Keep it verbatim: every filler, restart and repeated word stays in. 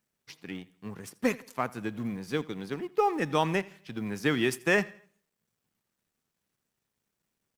un respect față de Dumnezeu, că Dumnezeu nu-i Doamne, Doamne, ci Dumnezeu este